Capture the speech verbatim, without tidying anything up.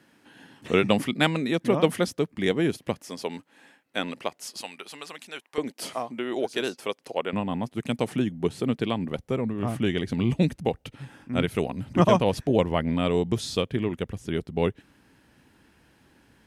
De, nej, men jag tror ja. att de flesta upplever just platsen som en plats som, du, som, är som en knutpunkt. Ja, du åker precis. dit för att ta det någon annans. Du kan ta flygbussen ut till Landvetter om du vill ja. flyga liksom långt bort mm. därifrån. Du kan ja. ta spårvagnar och bussar till olika platser i Göteborg.